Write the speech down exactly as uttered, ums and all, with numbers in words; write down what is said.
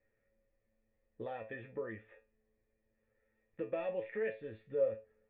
Life is brief. The Bible stresses the